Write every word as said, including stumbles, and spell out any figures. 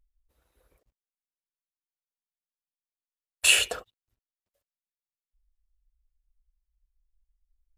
Putain.